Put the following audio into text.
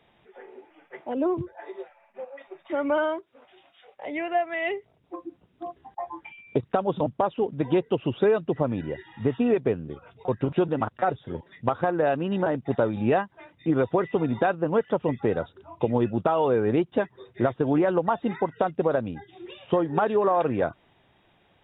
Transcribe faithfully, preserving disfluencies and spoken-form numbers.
¿Aló? Mamá, ayúdame. Estamos a un paso de que esto suceda en tu familia. De ti depende. Construcción de más cárceles, bajarle la mínima de imputabilidad y refuerzo militar de nuestras fronteras. Como diputado de derecha, la seguridad es lo más importante para mí. Soy Mario Olavarría.